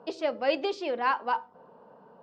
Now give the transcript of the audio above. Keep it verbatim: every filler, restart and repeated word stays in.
Vaidya Shivrao